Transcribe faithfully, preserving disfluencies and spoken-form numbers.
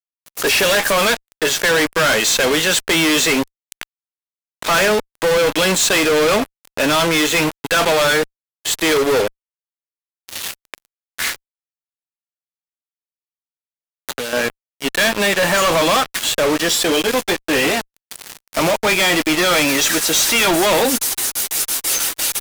The shellac on it is very bright, so we just be using pale boiled linseed oil, and I'm using double O steel wool. So you don't need a hell of a lot, so we'll just do a little bit there. And what we're going to be doing is with the steel wool,